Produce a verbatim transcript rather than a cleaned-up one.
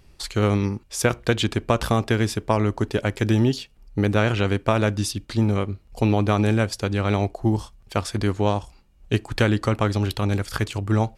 Parce que certes, peut-être j'étais pas très intéressé par le côté académique, mais derrière, j'avais pas la discipline qu'on demandait à un élève, c'est-à-dire aller en cours, faire ses devoirs, écouter à l'école. Par exemple, j'étais un élève très turbulent.